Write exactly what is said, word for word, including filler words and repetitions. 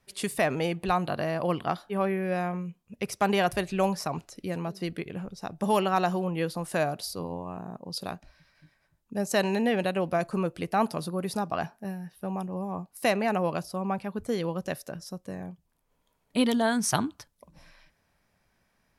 tjugofem i blandade åldrar. Vi har ju eh, expanderat väldigt långsamt genom att vi så här, behåller alla hondjur som föds och, och sådär. Men sen nu när det då börjar komma upp lite antal så går det ju snabbare. Eh, för om man då har fem ena året så har man kanske tio året efter. Så att, eh... Är det lönsamt?